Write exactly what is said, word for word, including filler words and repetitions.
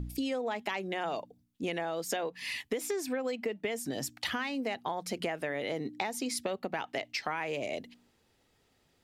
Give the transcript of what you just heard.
feel like I know. You know, so this is really good business, tying that all together. And as he spoke about that triad,